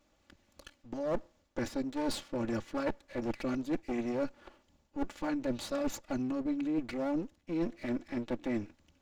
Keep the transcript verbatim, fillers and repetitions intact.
Bored passengers for their flight at the transit area would find themselves unknowingly drawn in and entertained.